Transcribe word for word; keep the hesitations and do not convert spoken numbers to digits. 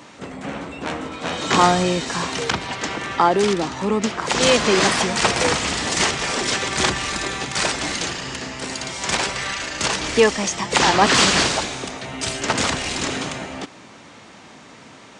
繁栄か、あるいは滅びか。見えていますよ。了解した。甘そうだ。